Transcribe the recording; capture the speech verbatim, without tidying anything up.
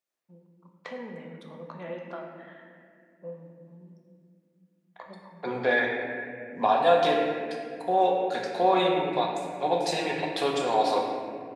음 못 했네요. 저는 그냥 일단 음 그렇군요. 근데 만약에 듣고 그 코인 막 로봇팀이 버텨 주어서